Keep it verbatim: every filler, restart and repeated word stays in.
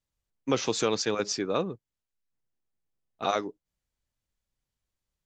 Mas funciona sem eletricidade? A água.